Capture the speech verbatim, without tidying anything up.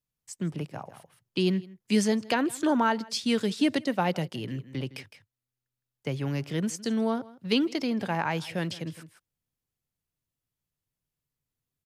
Blick auf. Den "Wir sind ganz normale Tiere, hier bitte weitergehen" Blick. Der Junge grinste nur, winkte den drei Eichhörnchen